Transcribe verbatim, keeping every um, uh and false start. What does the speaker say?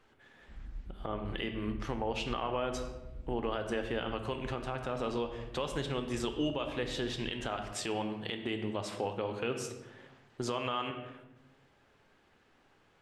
ähm, eben Promotion-Arbeit, wo du halt sehr viel einfach Kundenkontakt hast. Also du hast nicht nur diese oberflächlichen Interaktionen, in denen du was vorgaukelst, sondern